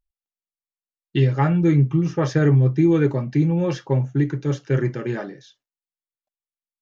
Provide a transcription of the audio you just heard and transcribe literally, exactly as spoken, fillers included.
Llegando incluso a ser motivo de continuos conflictos territoriales.